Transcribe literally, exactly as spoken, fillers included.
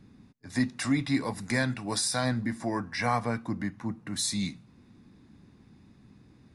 The Treaty of Ghent was signed before Java could be put to sea.